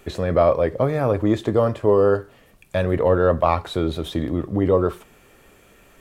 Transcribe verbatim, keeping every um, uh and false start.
recently about like, oh yeah, like we used to go on tour and we'd order a boxes of C Ds. We'd order